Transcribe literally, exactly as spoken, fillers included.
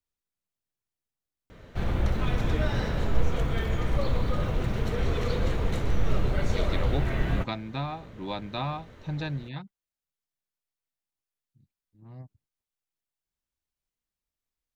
어디라고? 우간다, 루안다, 탄자니아? 아,